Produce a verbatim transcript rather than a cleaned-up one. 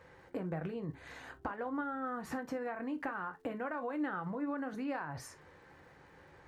en Berlín. Paloma Sánchez Garnica, enhorabuena, muy buenos días.